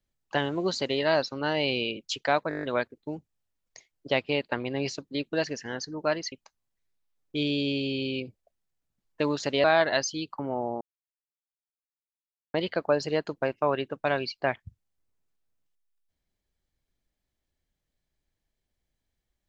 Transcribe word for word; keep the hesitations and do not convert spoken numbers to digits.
También me gustaría ir a la zona de Chicago, al igual que tú, ya que también he visto películas que están en ese lugar y sí. ¿Y te gustaría ver así como América? ¿Cuál sería tu país favorito para visitar?